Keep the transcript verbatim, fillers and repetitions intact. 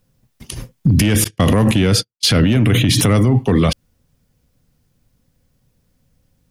Diez parroquias se habían registrado con la